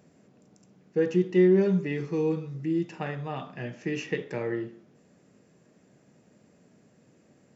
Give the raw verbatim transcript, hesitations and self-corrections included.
vegetarian Bee Hoon Bee Tai Mak and fish head curry